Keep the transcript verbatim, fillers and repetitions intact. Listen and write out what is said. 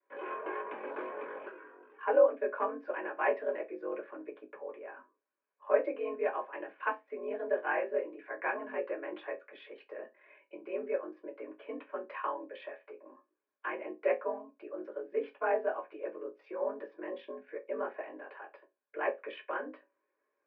Hallo und willkommen zu einer weiteren Episode von Wikipedia. Heute gehen wir auf eine faszinierende Reise in die Vergangenheit der Menschheitsgeschichte, indem wir uns mit dem Kind von Taung beschäftigen. Eine Entdeckung, die unsere Sichtweise auf die Evolution des Menschen für immer verändert hat. Bleibt gespannt!